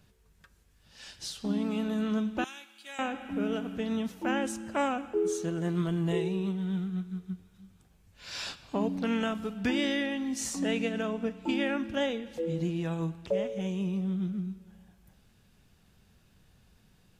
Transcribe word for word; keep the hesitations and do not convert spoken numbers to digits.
Swinging in the backyard, pull up in your fast car, selling my name. Open up a beer and you say get over here and play a video game.